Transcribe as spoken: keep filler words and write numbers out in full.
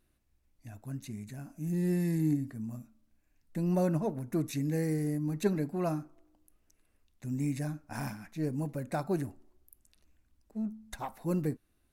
也管姐姐，咦，咁么，等冇能好不做钱嘞，冇挣嚟过啦。等你家啊，这冇被打过就，กูทับคนไป